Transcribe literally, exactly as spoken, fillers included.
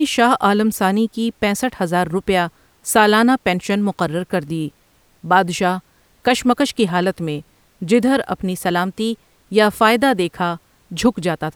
شاہ عالم ثانی کی پینسٹھ ہزار روپیہ سالانہ پنشن مقرر کر دی بادشاہ کشمکش کی حالت میں جدھر اپنی سلامتی یا فائدہ دیکھا جھک جاتا